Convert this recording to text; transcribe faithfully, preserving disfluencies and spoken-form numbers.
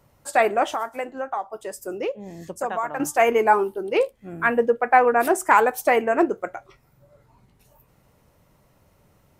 స్టైల్లో short length లో top వచ్చేస్తుంది. సో బాటమ్ స్టైల్ ఇలా ఉంటుంది. అండ్ దుపట్టా కూడాను స్కాలప్ స్టైల్లోనే దుపట్టా.